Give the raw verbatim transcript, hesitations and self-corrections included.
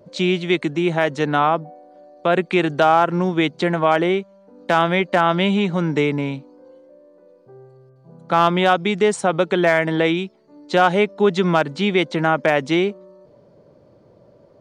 ਚੀਜ਼ ਵਿਕਦੀ ਹੈ ਜਨਾਬ, ਪਰ ਕਿਰਦਾਰ ਨੂੰ ਵੇਚਣ ਵਾਲੇ ਟਾਵੇਂ ਟਾਵੇਂ ਹੀ ਹੁੰਦੇ ਨੇ। ਕਾਮਯਾਬੀ ਦੇ ਸਬਕ ਲੈਣ ਲਈ ਚਾਹੇ ਕੁਝ ਮਰਜ਼ੀ ਵੇਚਣਾ ਪੈ ਜੇ,